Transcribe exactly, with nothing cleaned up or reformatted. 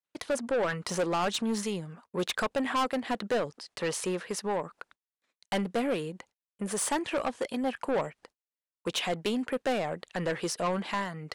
It was born to the large museum which Copenhagen had built to receive his work, and buried in the center of the inner court, which had been prepared under his own hand.